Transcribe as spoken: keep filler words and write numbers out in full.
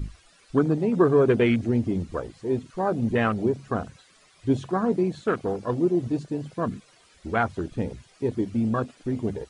When the neighborhood of a drinking place is trodden down with traps, describe a circle a little distance from it to ascertain if it be much frequented.